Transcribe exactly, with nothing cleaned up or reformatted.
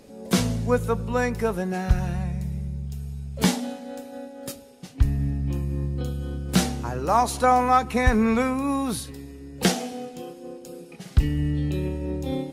with a blink of an eye. I lost all I can lose.